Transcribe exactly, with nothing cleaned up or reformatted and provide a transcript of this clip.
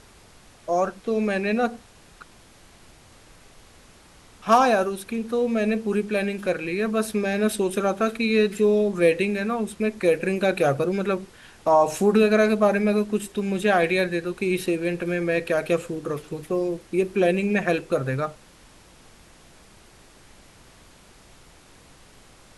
और तो मैंने ना, हाँ यार उसकी तो मैंने पूरी प्लानिंग कर ली है। बस मैंने सोच रहा था कि ये जो वेडिंग है ना उसमें कैटरिंग का क्या करूं, मतलब फूड वगैरह के बारे में अगर कुछ तुम मुझे आइडिया दे दो कि इस इवेंट में मैं क्या क्या फूड रखूं तो ये प्लानिंग में हेल्प कर देगा।